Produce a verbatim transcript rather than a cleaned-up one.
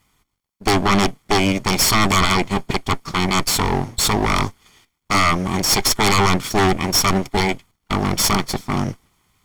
they wanted they, they saw that I had picked up clarinet so so well. Um, in sixth grade I learned flute, in seventh grade I learned saxophone.